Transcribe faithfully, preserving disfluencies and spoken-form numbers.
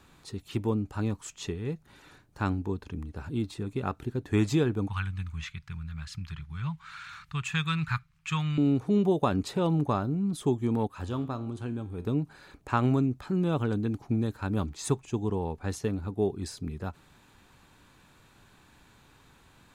제 기본 방역 수칙 당부드립니다. 이 지역이 아프리카 돼지열병과 관련된 곳이기 때문에 말씀드리고요. 또 최근 각종 홍보관, 체험관, 소규모 가정방문 설명회 등 방문 판매와 관련된 국내 감염 지속적으로 발생하고 있습니다.